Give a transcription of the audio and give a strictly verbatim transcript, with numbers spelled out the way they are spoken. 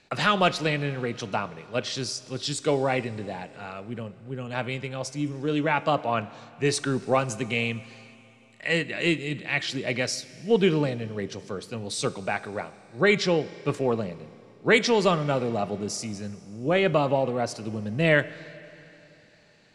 of how much Landon and Rachel dominate. Let's just let's just go right into that. Uh, we don't we don't have anything else to even really wrap up on. This group runs the game. It, it, it actually, I guess we'll do the Landon and Rachel first, then we'll circle back around. Rachel before Landon. Rachel is on another level this season, way above all the rest of the women there.